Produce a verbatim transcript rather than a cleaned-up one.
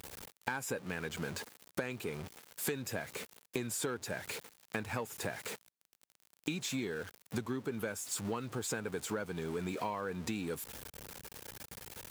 asset management, banking, fintech, insurtech, and health tech. Each year, the group invests one percent of its revenue in the R and D of